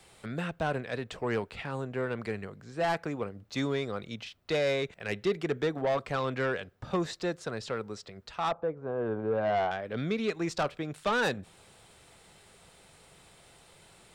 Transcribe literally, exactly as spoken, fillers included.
I map out an editorial calendar, and I'm going to know exactly what I'm doing on each day. And I did get a big wall calendar and Post-its, and I started listing topics, and it immediately stopped being fun.